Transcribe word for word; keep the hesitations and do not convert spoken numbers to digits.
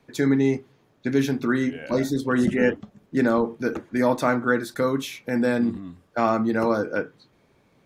too many Division three yeah, places where you true. get, you know, the the all time greatest coach, and then, mm-hmm. um, you know, a, a